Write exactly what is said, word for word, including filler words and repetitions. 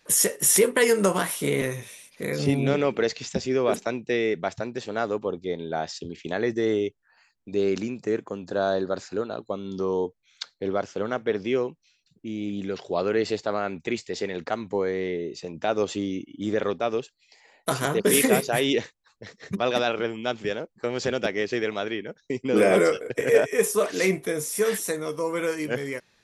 Sie- siempre hay un dopaje Sí, no, en... no, pero es que este ha sido bastante, bastante sonado porque en las semifinales de, del Inter contra el Barcelona, cuando el Barcelona perdió y los jugadores estaban tristes en el campo, eh, sentados y, y derrotados, si Ajá. te fijas, ahí, valga la redundancia, ¿no? ¿Cómo se nota que soy del Madrid, ¿no? Y no del Claro, Barça. e- eso, la intención se notó, pero de inmediato.